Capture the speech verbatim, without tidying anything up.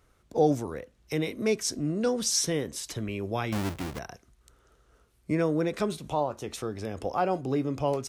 over it. And it makes no sense to me why you would do that. You know, when it comes to politics, for example, I don't believe in politics.